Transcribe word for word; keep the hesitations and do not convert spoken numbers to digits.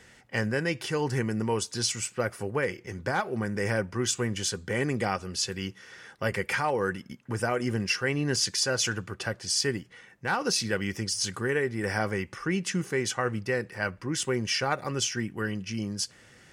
And then they killed him in the most disrespectful way. In Batwoman, they had Bruce Wayne just abandon Gotham City like a coward without even training a successor to protect his city. Now the C W thinks it's a great idea to have a pre-Two-Face Harvey Dent have Bruce Wayne shot on the street wearing jeans